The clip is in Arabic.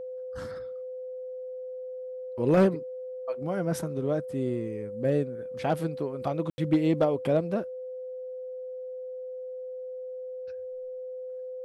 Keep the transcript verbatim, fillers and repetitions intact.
والله مجموعي مثلا دلوقتي باين، مش عارف انتوا انتوا عندكم جي بي اي بقى والكلام ده.